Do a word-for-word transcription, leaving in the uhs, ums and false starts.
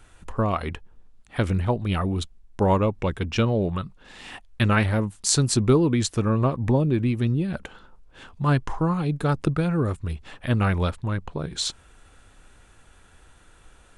pride. Heaven help me, I was brought up like a gentlewoman, and I have sensibilities that are not blunted even yet. My pride got the better of me, and I left my place.